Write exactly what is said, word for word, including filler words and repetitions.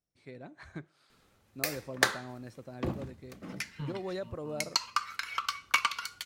dijera, ¿no? De forma tan honesta, tan abierta, de que yo voy a probar